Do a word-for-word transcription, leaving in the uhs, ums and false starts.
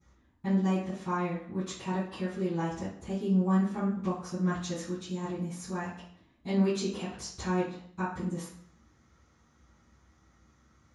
and laid the fire, which Caddoc carefully lighted, taking one from a box of matches which he had in his swag, and which he kept tied up in the